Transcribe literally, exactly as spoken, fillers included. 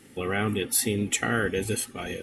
around it seemed charred as if by a